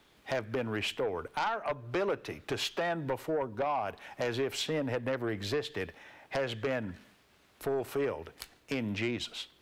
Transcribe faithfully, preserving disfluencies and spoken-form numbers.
have been restored. Our ability to stand before God as if sin had never existed has been fulfilled in Jesus.